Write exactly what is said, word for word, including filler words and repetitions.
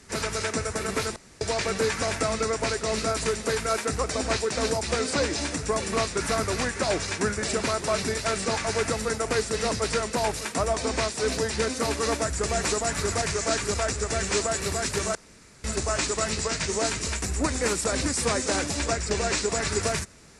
Come down, everybody come dance with me. Now check out the mic with the rough and see. From London town to we go. Release your mind, body and slow. And we jump in the bass, we got the tempo. I love the massive weekend show. Gonna back to back to back to back to back to back to back to back to back to back to back to back to back to back. We're gonna say just like that. Back to back to back to back.